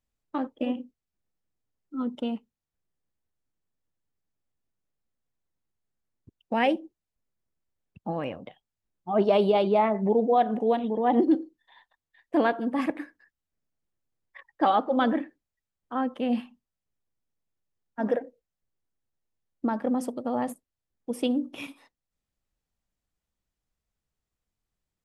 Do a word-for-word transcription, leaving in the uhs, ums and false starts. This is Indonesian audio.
Oke, oke. Why? Oh ya udah. Oh iya iya iya, buruan buruan buruan. Telat ntar. Kalau aku mager. Oke. Mager. Mager masuk ke kelas. Pusing.